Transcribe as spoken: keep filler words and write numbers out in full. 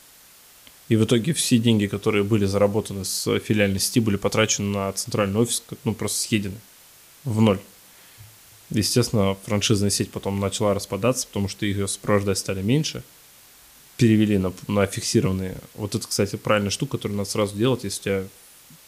И в итоге все деньги, которые были заработаны с филиальной сети, были потрачены на центральный офис, ну, просто съедены в ноль. Естественно, франшизная сеть потом начала распадаться, потому что ее сопровождать стали меньше. Перевели на, на фиксированные. Вот это, кстати, правильная штука, которую надо сразу делать, если у тебя